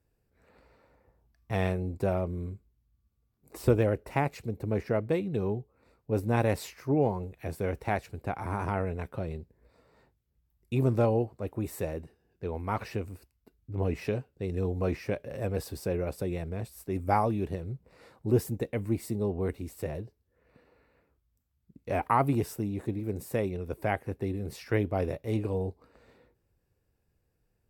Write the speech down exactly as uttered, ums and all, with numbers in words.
And um, so their attachment to Moshe Rabbeinu was not as strong as their attachment to Aharon HaKohen. Even though, like we said, they were Machshav Moshe, they knew Moshe Emes V'Seira Asa Yemes, they valued him, listened to every single word he said. Uh, obviously, you could even say, you know, the fact that they didn't stray by the Egel